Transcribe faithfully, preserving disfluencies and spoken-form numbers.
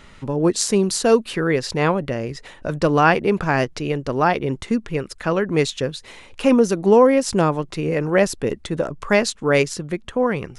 which seems so curious nowadays, of delight in piety and delight in twopence-colored mischiefs, came as a glorious novelty and respite to the oppressed race of Victorians.